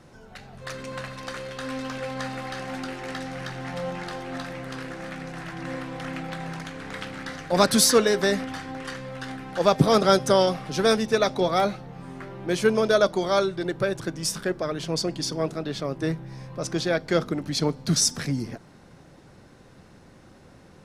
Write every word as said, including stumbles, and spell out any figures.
On va tous se lever. On va prendre un temps. Je vais inviter la chorale. Mais je vais demander à la chorale de ne pas être distrait par les chansons qu'ils seront en train de chanter. Parce que j'ai à cœur que nous puissions tous prier.